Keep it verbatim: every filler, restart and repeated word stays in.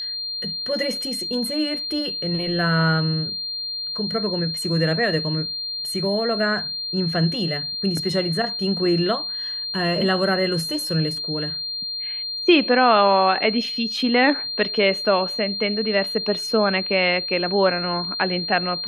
Potresti s- inserirti nella, mh, com- proprio come psicoterapeuta, e come psicologa infantile, quindi specializzarti in quello, eh, e lavorare lo stesso nelle scuole. Sì, però è difficile perché sto sentendo diverse persone che, che lavorano all'interno